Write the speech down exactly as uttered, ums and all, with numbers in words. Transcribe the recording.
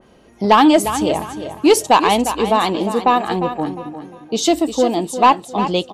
Lang ist's her. Just war einst über eine Inselbahn angebunden. Die Schiffe fuhren ins Watt und legten